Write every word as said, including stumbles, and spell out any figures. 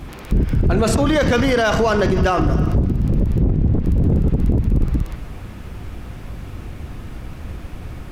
المسؤولية كبيرة يا أخواننا قدامنا.